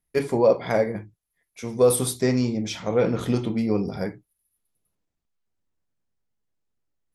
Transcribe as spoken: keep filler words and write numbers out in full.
اضيفه بقى بحاجة، شوف بقى صوص تاني مش حراق نخلطه بيه ولا حاجة.